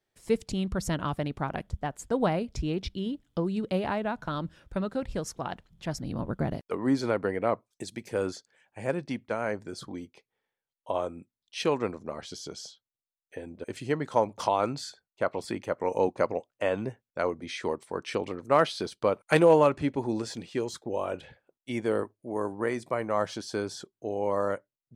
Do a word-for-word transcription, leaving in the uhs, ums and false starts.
fifteen percent off any product. That's The Way, T H E O U A I dot com, promo code Heal Squad. Trust me, you won't regret it. The reason I bring it up is because I had a deep dive this week on children of narcissists. And if you hear me call them cons, capital C, capital O, capital N, that would be short for children of narcissists. But I know a lot of people who listen to Heal Squad either were raised by narcissists or